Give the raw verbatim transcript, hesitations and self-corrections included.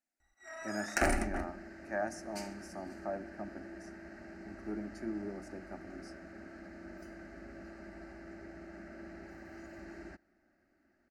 In Estonia, Cass owns some private companies, including two real estate companies.